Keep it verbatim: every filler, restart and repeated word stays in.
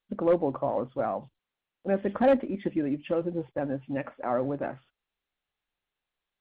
a global call as well. And it's a credit to each of you that you've chosen to spend this next hour with us.